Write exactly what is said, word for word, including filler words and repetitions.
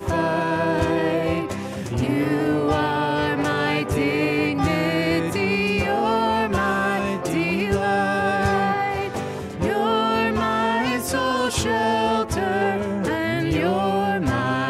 fight. You are my dignity, you're my delight. You're my sole shelter, and you're my